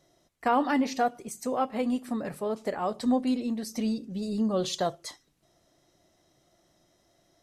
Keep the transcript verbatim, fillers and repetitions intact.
Kaum eine Stadt ist so abhängig vom Erfolg der Automobilindustrie wie Ingolstadt.